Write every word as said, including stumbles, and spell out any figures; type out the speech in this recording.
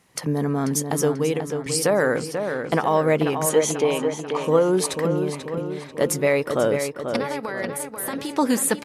to minimums as a way to preserve an already existing closed community that's very close. In other words, some people who support